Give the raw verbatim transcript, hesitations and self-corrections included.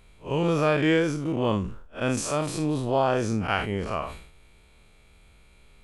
Owen's idea is a good one, and Stephen was wise in backing it up.